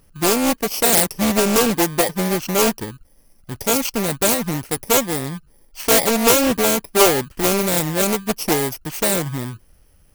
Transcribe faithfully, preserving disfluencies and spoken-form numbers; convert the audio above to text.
Then with a shout he remembered that he was naked, and casting about him for covering, saw a long black robe thrown on one of the chairs beside him.